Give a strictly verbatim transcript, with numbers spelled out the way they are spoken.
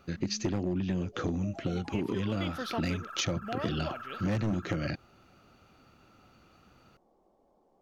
et stille og roligt laver Cohen-plade på, eller Lamb Chop, eller hvad det nu kan være.